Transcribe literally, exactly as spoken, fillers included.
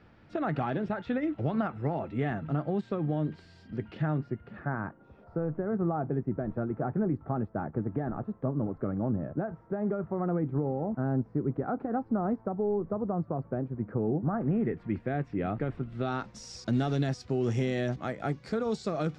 Send that guidance, actually. I want that rod, yeah. And I also want the counter catch. So if there is a liability bench, I can at least punish that. Because again, I just don't know what's going on here. Let's then go for a runaway draw and see what we get. Okay, that's nice. Double double Dunsparce bench would be cool. Might need it, to be fair to you. Go for that. Another nest ball here. I, I could also open